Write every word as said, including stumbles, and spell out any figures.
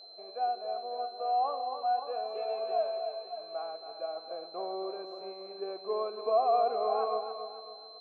دیدن موسی آمده مقدم نور رسیده گل بارو